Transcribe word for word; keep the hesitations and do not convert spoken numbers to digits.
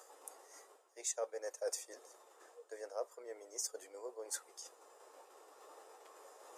Richard Bennett Hatfield deviendra Premier ministre du Nouveau-Brunswick.